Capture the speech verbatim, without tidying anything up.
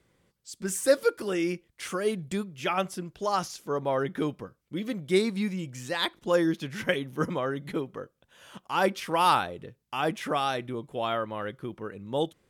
Specifically, trade Duke Johnson plus for Amari Cooper. We even gave you the exact players to trade for Amari Cooper. I tried. I tried to acquire Amari Cooper in multiple